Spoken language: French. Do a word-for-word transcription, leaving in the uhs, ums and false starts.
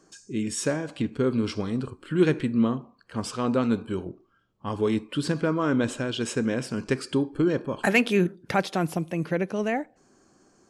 et ils savent qu'ils peuvent nous joindre plus rapidement qu'en se rendant à notre bureau. Envoyez tout simplement un message S M S, un texto, peu importe. I think you touched on something critical there.